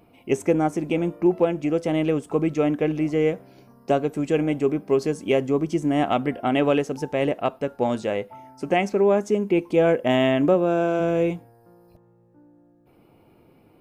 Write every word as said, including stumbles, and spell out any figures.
इसके Nasir gaming two point zero channel है, उसको भी ज्वाइन कर लीजिए ताकि फ्यूचर में जो भी प्रोसेस या जो भी चीज़ नया अपडेट आने वाले सबसे पहले आप तक पहुंच जाए। So thanks for watching, take care and bye bye.